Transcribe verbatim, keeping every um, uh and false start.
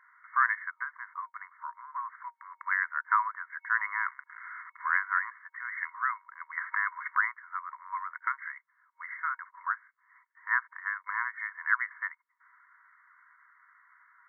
furnish a business opening for all those football players our colleges are turning out. For as our institution grew and we established branches of it all over the country, we should, of course, have to have managers in every city.